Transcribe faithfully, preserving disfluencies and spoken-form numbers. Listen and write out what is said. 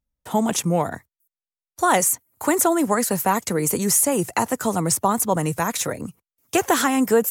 so much more. Plus, Quince only works with factories that use safe, ethical, and responsible manufacturing. Get the high-end goods